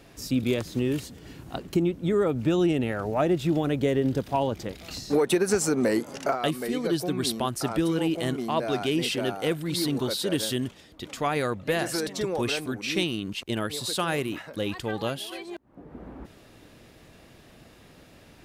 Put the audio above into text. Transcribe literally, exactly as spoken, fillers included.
C B S News. Uh, can you, you're a billionaire. Why did you want to get into politics? I feel it is the responsibility and obligation of every single citizen to try our best to push for change in our society, Lei told us.